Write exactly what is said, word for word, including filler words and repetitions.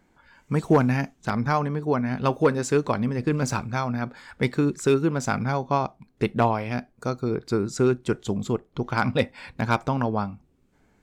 ไม่ควรนะฮะสามเท่านี่ไม่ควรนะเราควรจะซื้อก่อนที่มันจะขึ้นมาสามเท่านะครับไปคือซื้อขึ้นมาสามเท่าก็ติดดอยฮะก็คือซื้อซื้อจุดสูงสุดทุกครั้งเลยนะครับต้องระวัง